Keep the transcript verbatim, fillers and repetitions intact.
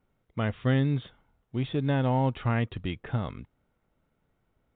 My friends, we should not all try to become